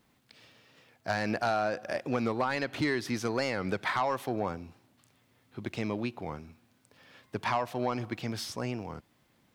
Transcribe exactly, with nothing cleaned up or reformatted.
And uh, when the lion appears, he's a lamb, the powerful one who became a weak one, the powerful one who became a slain one.